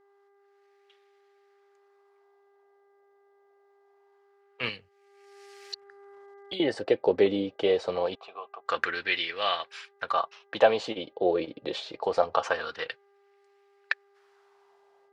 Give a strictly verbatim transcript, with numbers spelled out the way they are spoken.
うん。いいですよ。結構ベリー系、そのイチゴとかブルーベリーは、なんかビタミン C 多いですし、抗酸化作用で。